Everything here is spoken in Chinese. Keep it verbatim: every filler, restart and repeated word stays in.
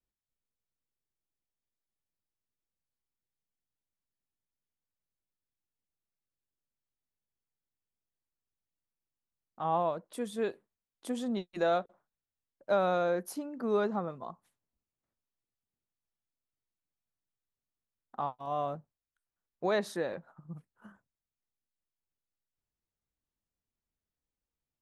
哦，就是就是你的呃亲哥他们吗？哦，我也是。